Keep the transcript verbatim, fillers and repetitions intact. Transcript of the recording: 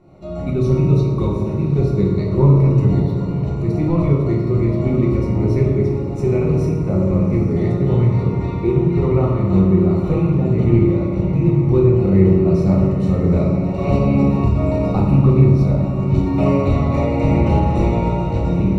Y los sonidos inconfundibles del mejor country music, testimonios de historias bíblicas y presentes, se darán cita a partir de este momento en un programa en donde la fe y la alegría bien pueden reemplazar tu soledad. Aquí comienza